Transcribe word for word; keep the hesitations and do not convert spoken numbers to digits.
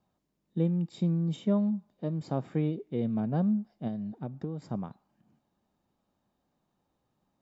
Lim Chin Siong M Saffri A Manaf and Abdul Samad